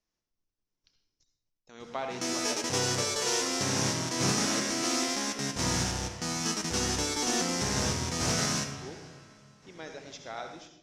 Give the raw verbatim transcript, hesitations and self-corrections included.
Então eu parei de marcar. E mais arriscados.